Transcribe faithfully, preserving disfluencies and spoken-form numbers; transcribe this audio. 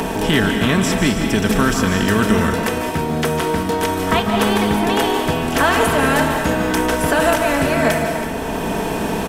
Hear and speak to the person at your door. Hi, Kate, it's me. Hi, Sarah. So happy you're here.